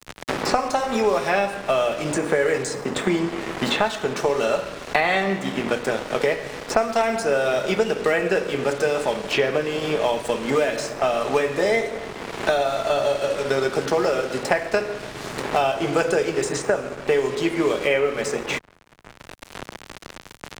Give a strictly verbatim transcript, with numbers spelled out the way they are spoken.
Sometimes you will have uh, interference between the charge controller and the inverter. Okay. Sometimes uh, even the branded inverter from Germany or from U S, uh, when they uh, uh, the, the controller detected uh, inverter in the system, they will give you an error message.